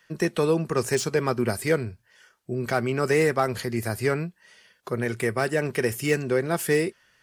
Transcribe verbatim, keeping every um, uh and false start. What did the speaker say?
todo un proceso de maduración, un camino de evangelización con el que vayan creciendo en la fe